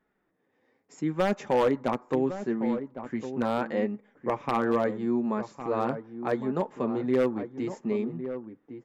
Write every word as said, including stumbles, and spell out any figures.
Siva Choi, Dato Sri Krishna and Rahayu Mahsa. Are you not familiar with this name?